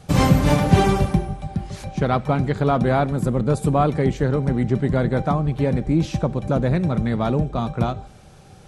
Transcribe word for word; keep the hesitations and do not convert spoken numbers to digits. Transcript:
शराब कांड के खिलाफ बिहार में जबरदस्त उबाल। कई शहरों में बीजेपी कार्यकर्ताओं ने किया नीतीश का पुतला दहन। मरने वालों का आंकड़ा